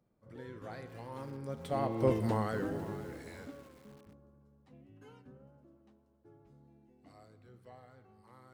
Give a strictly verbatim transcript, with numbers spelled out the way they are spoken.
Right on the top of my own head, I divide my